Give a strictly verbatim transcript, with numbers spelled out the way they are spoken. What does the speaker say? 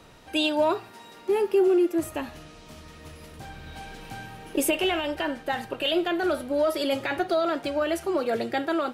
Digo, vean qué bonito está. Y sé que le va a encantar, porque le encantan los búhos y le encanta todo lo antiguo. Él es como yo, le encantan lo,